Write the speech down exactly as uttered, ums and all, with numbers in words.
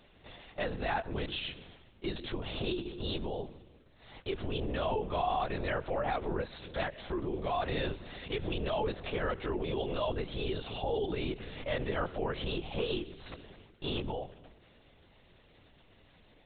as that which is to hate evil. If we know God and therefore have respect for who God is, if we know his character, we will know that he is holy and therefore he hates evil.